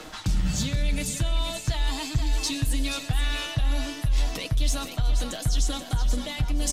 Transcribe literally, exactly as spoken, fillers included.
You're a good soldier, choosing your battle. Pick yourself up and dust yourself off and back in the